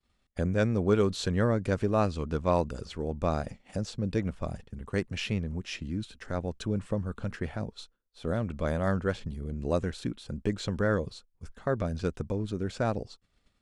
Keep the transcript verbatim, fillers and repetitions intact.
And then the widowed Senora Gavilazo de Valdez rolled by, handsome and dignified, in a great machine in which she used to travel to and from her country house, surrounded by an armed retinue in leather suits and big sombreros, with carbines at the bows of their saddles.